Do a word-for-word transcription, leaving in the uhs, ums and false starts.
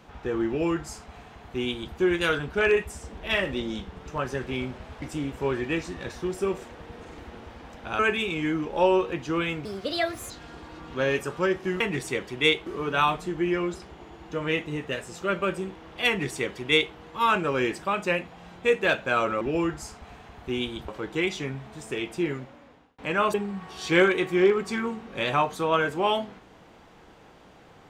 the rewards, the thirty thousand credits, and the twenty seventeen P C Forza Edition exclusive. Uh, already you all enjoying the videos, whether it's a playthrough and to stay up to date with the how-to videos. Don't forget to hit that subscribe button and to stay up to date on the latest content. Hit that bell and rewards, the notification to stay tuned, and also share it if you're able to. It helps a lot as well.